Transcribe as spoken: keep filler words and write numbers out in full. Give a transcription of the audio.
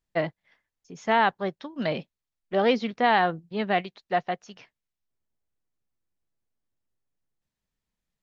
Euh, c'est ça après tout, mais le résultat a bien valu toute la fatigue.